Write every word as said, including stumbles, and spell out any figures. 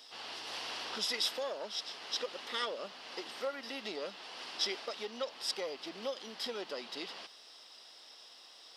Because it's fast, it's got the power, it's very linear, so, but you're not scared, you're not intimidated.